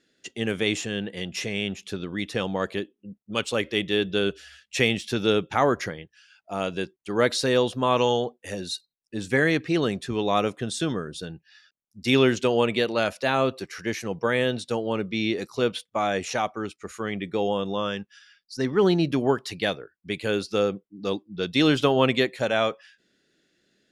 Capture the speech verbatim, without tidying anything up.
innovation and change to the retail market, much like they did the change to the powertrain. Uh, the direct sales model has is very appealing to a lot of consumers, and dealers don't want to get left out. The traditional brands don't want to be eclipsed by shoppers preferring to go online. So they really need to work together, because the the, the dealers don't want to get cut out.